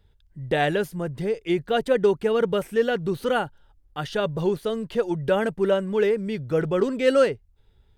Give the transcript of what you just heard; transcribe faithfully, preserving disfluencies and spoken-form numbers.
डॅलसमध्ये एकाच्या डोक्यावर बसलेला दुसरा अशा बहुसंख्य उड्डाणपुलांमुळे मी गडबडून गेलोय.